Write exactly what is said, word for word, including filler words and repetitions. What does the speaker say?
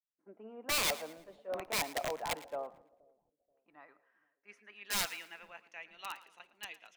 something you love, and for sure, again, the old adage of, you know, do something you love and you'll never work a day in your life. It's like, no, that's